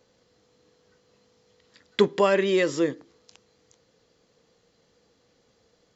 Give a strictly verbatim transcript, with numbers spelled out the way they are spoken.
тупорезы